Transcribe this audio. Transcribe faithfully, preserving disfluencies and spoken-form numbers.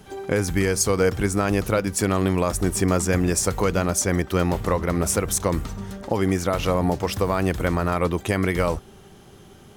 S B S odaje priznanje tradicionalnim vlasnicima zemlje sa koje danas emitujemo program na srpskom. Ovim izražavamo poštovanje prema narodu Kemrigal.